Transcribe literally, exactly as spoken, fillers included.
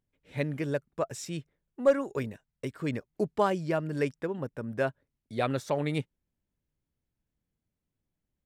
ꯍꯦꯟꯒꯠꯂꯛꯄ ꯑꯁꯤ ꯃꯔꯨꯑꯣꯏꯅ ꯑꯩꯈꯣꯏꯅ ꯎꯄꯥꯏ ꯌꯥꯝꯅ ꯂꯩꯇꯕ ꯃꯇꯝꯗ ꯌꯥꯝꯅ ꯁꯥꯎꯅꯤꯡꯉꯤ꯫